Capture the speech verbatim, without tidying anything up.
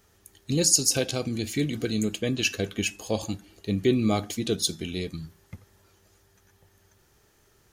In letzter Zeit haben wir viel über die Notwendigkeit gesprochen, den Binnenmarkt wiederzubeleben.